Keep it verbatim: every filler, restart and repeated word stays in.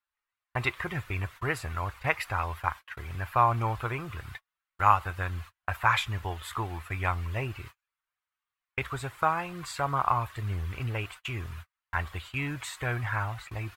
and it could have been a prison or textile factory in the far north of England, rather than a fashionable school for young ladies. It was a fine summer afternoon in late June, and the huge stone house lay